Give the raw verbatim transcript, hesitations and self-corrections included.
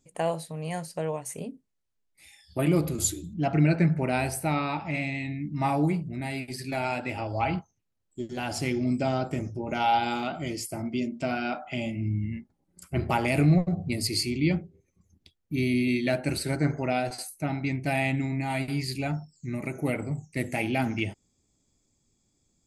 Estados Unidos o algo así. White Lotus, la primera temporada está en Maui, una isla de Hawái. La segunda temporada está ambientada en, en Palermo y en Sicilia. Y la tercera temporada está ambientada en una isla, no recuerdo, de Tailandia.